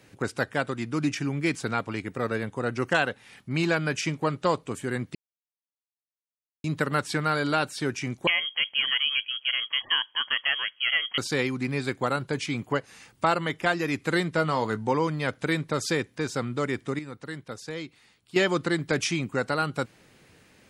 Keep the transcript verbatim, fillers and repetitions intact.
Staccato di dodici lunghezze, Napoli che però deve ancora giocare. Milan cinquantotto, Fiorentina Internazionale Lazio cinquantasei, Udinese quarantacinque, Parma e Cagliari trentanove, Bologna trentasette, Sampdoria e Torino trentasei, Chievo trentacinque, Atalanta